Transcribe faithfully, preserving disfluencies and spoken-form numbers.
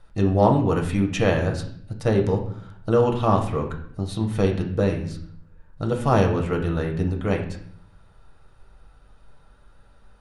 In one were a few chairs, a table, an old hearthrug, and some faded baize, and a fire was ready laid in the grate.